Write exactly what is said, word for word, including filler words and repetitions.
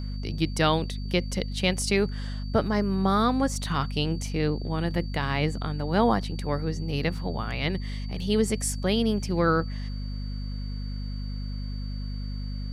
you don't get a chance to. But my mom was talking to one of the guys on the whale watching tour who's native Hawaiian, and he was explaining to her